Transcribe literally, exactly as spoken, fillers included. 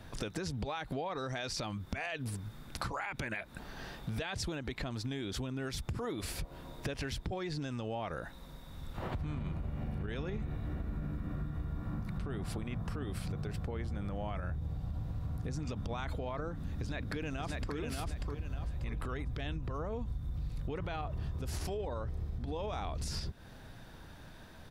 that this black water has some bad crap in it, that's when it becomes news, when there's proof that there's poison in the water. Hmm, really? Proof. We need proof that there's poison in the water. Isn't the black water, isn't that good enough? Isn't that proof? Good enough, that good enough in Great Bend Borough? What about the four blowouts